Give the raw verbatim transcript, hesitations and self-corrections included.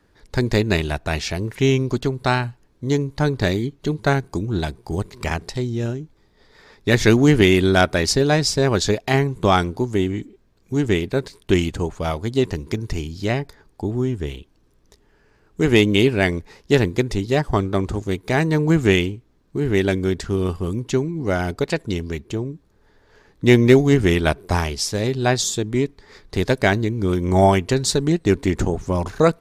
Thân thể này là tài sản riêng của chúng ta, nhưng thân thể chúng ta cũng là của cả thế giới. Giả sử quý vị là tài xế lái xe và sự an toàn của vị, quý vị đó tùy thuộc vào cái dây thần kinh thị giác của quý vị. Quý vị nghĩ rằng dây thần kinh thị giác hoàn toàn thuộc về cá nhân quý vị. Quý vị là người thừa hưởng chúng và có trách nhiệm về chúng. Nhưng nếu quý vị là tài xế lái xe buýt, thì tất cả những người ngồi trên xe buýt đều tùy thuộc vào rất